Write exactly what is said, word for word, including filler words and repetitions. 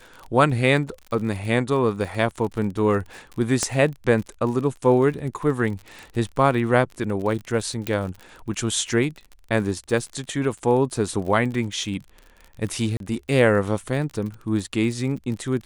one hand on the handle of the half-open door, with his head bent a little forward and quivering, his body wrapped in a white dressing gown, which was straight and as destitute of folds as a winding sheet, and he had the air of a phantom who is gazing into a